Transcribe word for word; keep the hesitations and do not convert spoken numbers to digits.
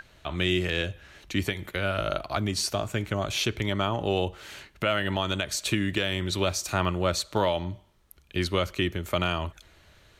me here, do you think uh, I need to start thinking about shipping him out, or bearing in mind the next two games, West Ham and West Brom, he's worth keeping for now?